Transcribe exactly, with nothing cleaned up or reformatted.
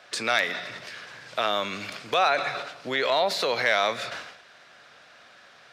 tonight. Um, but we also have